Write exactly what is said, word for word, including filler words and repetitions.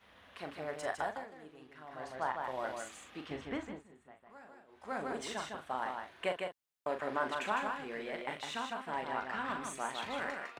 compared to other leading commerce platforms, because businesses that grow, grow with Shopify. Get get per month trial period at shopify dot com slash work.